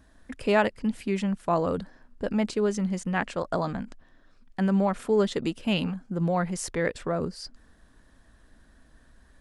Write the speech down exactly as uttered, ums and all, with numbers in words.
Chaotic confusion followed, but Meche was in his natural element, and the more foolish it became, the more his spirits rose.